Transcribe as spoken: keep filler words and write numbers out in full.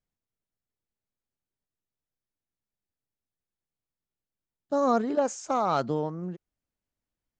No, rilassato.